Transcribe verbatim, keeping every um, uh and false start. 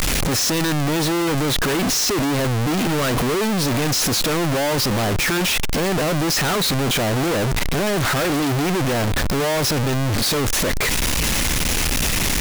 The sin and misery of this great city have beaten like waves against the stone walls of my church and of this house in which I live, and I have hardly heeded them. The walls have been so thick.